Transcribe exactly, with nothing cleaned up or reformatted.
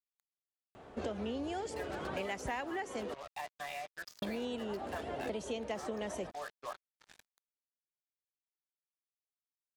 Niños en las aulas, en mil trescientas uno escuelas.